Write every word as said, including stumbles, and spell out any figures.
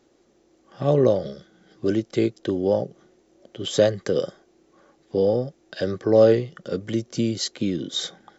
how long will it take to walk to Centre for Employability Skills